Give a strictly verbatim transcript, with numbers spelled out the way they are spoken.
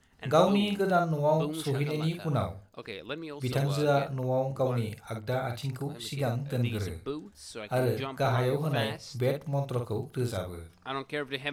गावनि गोदान न'आव सौहैनायनि उनाव, बिथांजोआ न'आव गावनि आगदा आथिंखौ सिगां दोनगोरो आरो गाहायाव होनाय बेद मन्त्रखौ रोजाबो।